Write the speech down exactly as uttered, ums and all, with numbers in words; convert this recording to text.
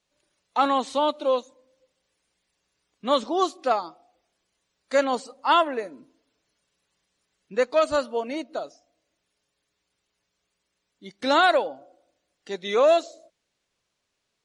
A nosotros nos gusta que nos hablen de cosas bonitas. Y claro que Dios